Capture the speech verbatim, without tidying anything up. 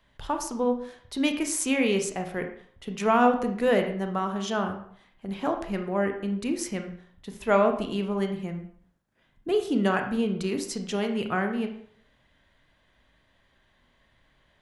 possible to make a serious effort to draw out the good in the Mahajan and help him or induce him to throw out the evil in him? May he not be induced to join the army